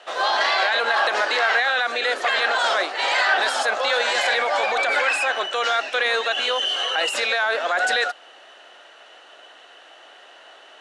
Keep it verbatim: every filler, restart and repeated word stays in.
para darle una alternativa real a las miles de familias en nuestro país. En ese sentido, hoy día salimos con mucha fuerza, con todos los actores educativos, a decirle a Bachelet